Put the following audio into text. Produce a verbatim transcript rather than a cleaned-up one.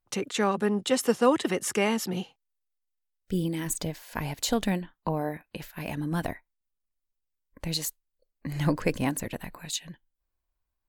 hectic job, and just the thought of it scares me. Being asked if I have children or if I am a mother. There's just no quick answer to that question.